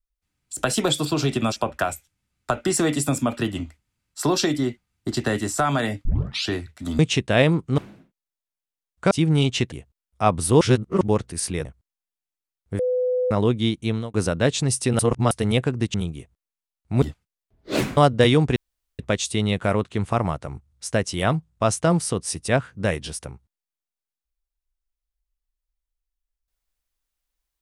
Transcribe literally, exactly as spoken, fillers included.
Спасибо, что слушаете наш подкаст. Подписывайтесь на Smart Reading. Слушайте и читайте самые лучшие книги. Мы читаем, но активнее читайте. Обзор же борт исследования. Технологии и многозадачности на масса некогда книги. Мы отдаем предпочтение коротким форматам, статьям, постам в соцсетях, дайджестам.